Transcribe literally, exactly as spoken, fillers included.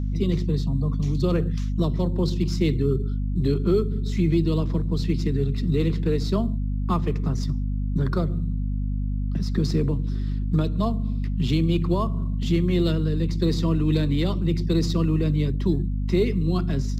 une expression. Donc vous aurez la forpose fixée de, de E suivie de la forpose fixée de l'expression affectation. D'accord? Est-ce que c'est bon? Maintenant, j'ai mis quoi? J'ai mis l'expression l'oulania, l'expression l'oulania tout T moins S.